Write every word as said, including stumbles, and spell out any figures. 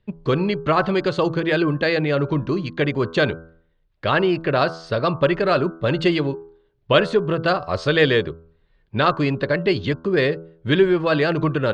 కొన్ని ప్రాథమిక సౌకర్యాలు ఉంటాయని అనుకుంటూ ఇక్కడికి వచ్చాను, కానీ ఇక్కడ సగం పరికరాలు పనిచెయ్యవు, పరిశుభ్రత అసలే లేదు. నాకు ఇంతకంటే ఎక్కువే విలువివ్వాలి అనుకుంటున్నాను.